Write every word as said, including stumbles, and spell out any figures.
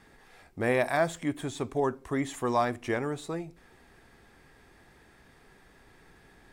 May I ask you to support Priests for Life generously?